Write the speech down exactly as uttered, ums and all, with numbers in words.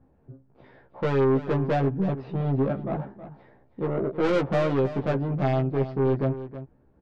会跟家里比较亲一点吧。有我有朋友也是，他经常就是跟